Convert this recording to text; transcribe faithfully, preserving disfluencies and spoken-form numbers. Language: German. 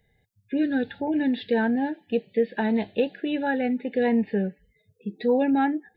Für Neutronensterne gibt es eine äquivalente Grenze, die Tolman